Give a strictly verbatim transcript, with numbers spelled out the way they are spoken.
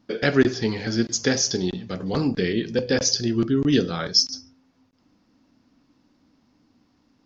that everything has its destiny, but one day that destiny will be realized.